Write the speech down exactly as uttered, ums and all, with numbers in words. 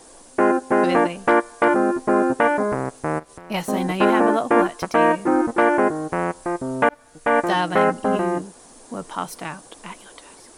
Really? Yes, I know you have a lot of work to do. Darling, you were passed out at your